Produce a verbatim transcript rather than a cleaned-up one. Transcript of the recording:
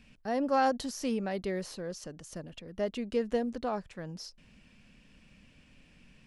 "I am glad to see, my dear sir," said the senator, "that you give them the doctrines."